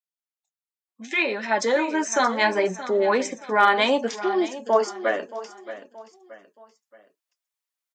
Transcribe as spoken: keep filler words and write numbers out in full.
Drew had an older son as a boy, Soprano, before his voice broke.